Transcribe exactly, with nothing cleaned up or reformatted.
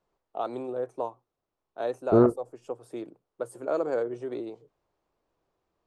آه، مين اللي هيطلع؟ قالت لا، مم. لسه مفيش تفاصيل، بس في الاغلب هيبقى بي جي بي ايه.